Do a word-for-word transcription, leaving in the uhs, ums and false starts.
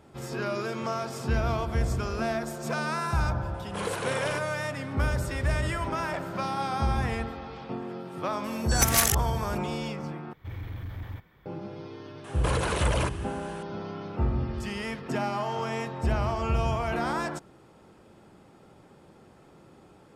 Telling myself it's the last time. Can you spare any mercy that you might find? If I'm down on my knees, deep down, way down, Lord, I